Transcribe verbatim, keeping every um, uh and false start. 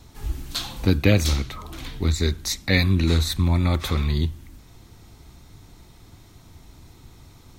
The desert, with its endless monotony,